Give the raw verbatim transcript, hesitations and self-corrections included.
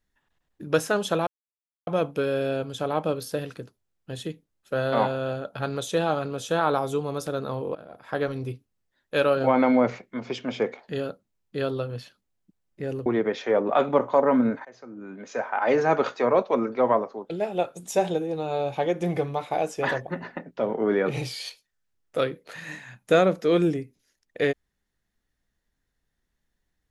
بس انا مش هلعبها ب... مش هلعبها بالسهل كده. ماشي، اه، فهنمشيها هنمشيها على عزومة مثلا او حاجة من دي. ايه رأيك؟ وانا موافق، مفيش مشاكل. ي... يلا يا باشا، يلا قول بينا. يا باشا، يلا. اكبر قارة من حيث المساحة، عايزها باختيارات ولا تجاوب على طول؟ لا لا، سهلة دي، انا الحاجات دي مجمعها اسيا طبعا. طب قول يلا. ماشي. طيب، تعرف تقول لي